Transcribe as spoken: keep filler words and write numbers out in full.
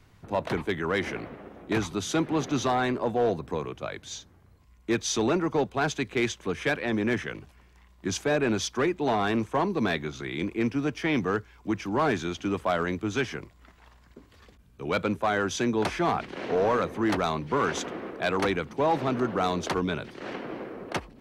Pop configuration is the simplest design of all the prototypes. Its cylindrical plastic-cased flechette ammunition is fed in a straight line from the magazine into the chamber, which rises to the firing position. The weapon fires single shot, or a three-round burst, at a rate of twelve hundred rounds per minute.